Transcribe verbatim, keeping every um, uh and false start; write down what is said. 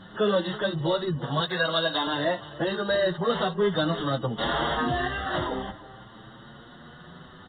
और जिसका बहुत ही धमाकेदार वाला गाना है, तो मैं थोड़ा सा आपको एक गाना सुनाता हूँ।